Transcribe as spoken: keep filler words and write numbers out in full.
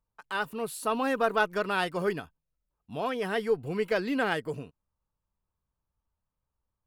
आफ्नो समय बर्बाद गर्न आएको होइन! म यहाँ यो भूमिका लिन आएको हुँ।